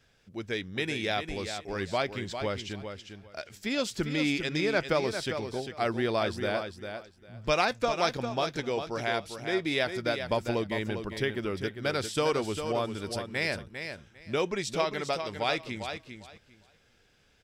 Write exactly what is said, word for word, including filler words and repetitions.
with a Minneapolis or a Vikings question, uh, feels to me, and the N F L is cyclical, I realize that, but I felt like a month ago, perhaps, maybe after that Buffalo game in particular, that Minnesota was one that it's like, man, nobody's talking about the Vikings.